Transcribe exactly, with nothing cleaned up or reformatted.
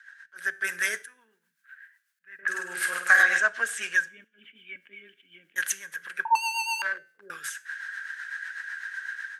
pues depende de tu, de tu fortaleza, pues sigues viendo el siguiente y el siguiente y el siguiente, porque